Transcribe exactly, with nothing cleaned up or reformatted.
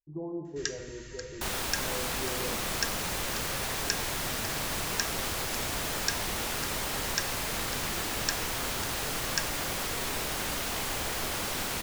going for them is getting